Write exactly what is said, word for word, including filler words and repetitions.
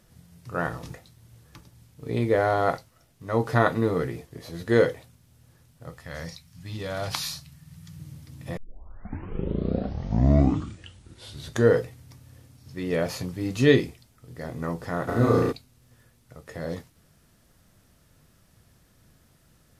ground. We got no continuity. This is good. Okay, V S, and this is good. V S and V G. We got no continuity. Okay.